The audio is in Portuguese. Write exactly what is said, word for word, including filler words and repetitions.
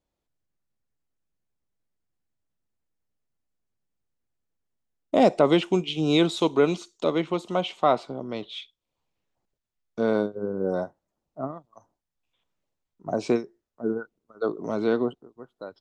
É, talvez com dinheiro sobrando, talvez fosse mais fácil, realmente. É, ah, mas, ele- mas, mas eu, mas eu ia gos- eu gostar.